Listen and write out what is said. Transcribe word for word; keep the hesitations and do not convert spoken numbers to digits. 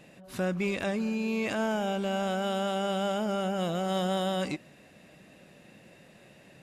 فبأي آلاء